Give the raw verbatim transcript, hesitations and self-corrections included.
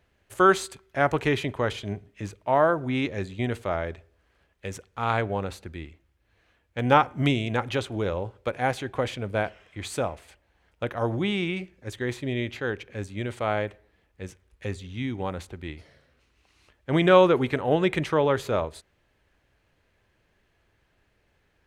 First application question is, are we as unified as I want us to be? And not me, not just Will, but ask your question of that yourself. Like, are we as Grace Community Church as unified as, as you want us to be? And we know that we can only control ourselves.